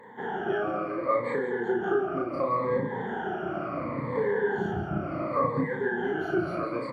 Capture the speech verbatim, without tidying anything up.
I'm sure there's improvements on it. There's probably other uses for this